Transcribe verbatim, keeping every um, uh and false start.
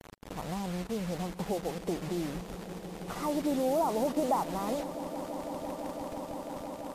ก่อนหน้านี้พี่เห็นทำตัวปกติดีใครจะไปรู้ล่ะว่าเขาคิดแบบนั้น